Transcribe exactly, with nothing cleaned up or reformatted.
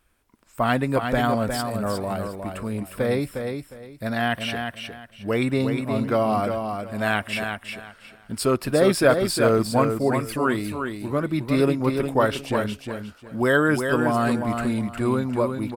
Finding a Finding balance, a balance in our life, in our life between faith, faith and action, and action. Waiting, Waiting on God, God and, action. and action. And so today's, so today's episode, episode one forty-three, we're going to be dealing with the question, question where is where the line, is the line between doing what we